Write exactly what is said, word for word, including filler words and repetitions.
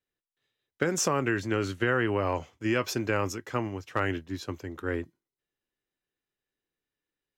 Ben Saunders knows very well the ups and downs that come with trying to do something great.